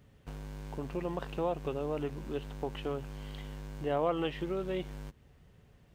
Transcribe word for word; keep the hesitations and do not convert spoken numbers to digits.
کنټرول مخکې ورکړو دا ولې بیرته پاک شوی د اول نه شروع دی